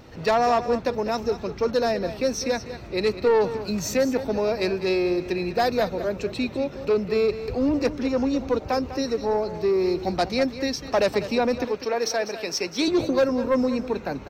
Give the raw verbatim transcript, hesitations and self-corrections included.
ya daba cuenta CONAF del control de las emergencias en estos incendios como el de Trinitarias o Rancho Chico, donde hubo un despliegue muy importante de, de combatientes para efectivamente controlar esas emergencias. Y ellos jugaron un rol muy importante.